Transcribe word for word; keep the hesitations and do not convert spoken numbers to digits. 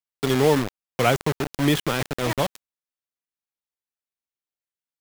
een enorm vooruitgang, optimisme eigenlijk aan vast.